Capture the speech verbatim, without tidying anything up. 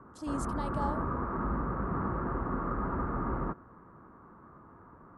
Please, can I go?